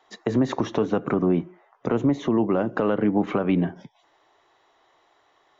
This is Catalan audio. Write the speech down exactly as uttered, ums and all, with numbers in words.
És més costós de produir, però és més soluble que la riboflavina.